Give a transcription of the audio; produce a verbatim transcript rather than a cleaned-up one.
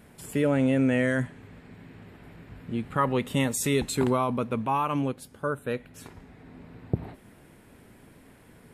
feeling in there. You probably can't see it too well, but the bottom looks perfect.